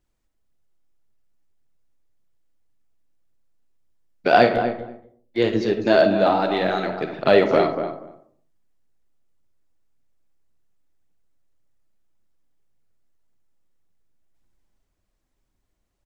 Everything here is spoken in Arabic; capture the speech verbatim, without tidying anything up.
بأجهزة نقل عالية يعني وكده، أيوة فاهم.